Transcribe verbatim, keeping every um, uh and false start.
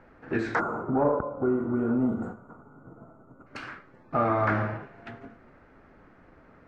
is what we will need. Um,